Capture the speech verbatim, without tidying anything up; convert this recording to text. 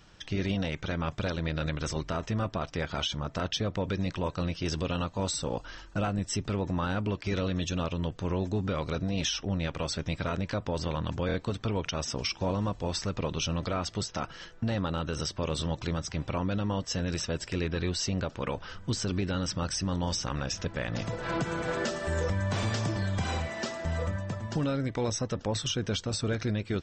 Irine i prema preliminarnim rezultatima partija Hašima Tačija pobednik lokalnih izbora na Kosovu. Radnici prvog maja blokirali međunarodnu prugu Beograd-Niš. Unija prosvetnih radnika pozvala na bojkot prvog časa u školama posle produženog raspusta. Nema nade za sporazum o klimatskim promenama, ocenili svetski lideri u Singapuru. U Srbiji danas maksimalno osamnaest stepeni. U narednih pola sata poslušajte šta su rekli neki od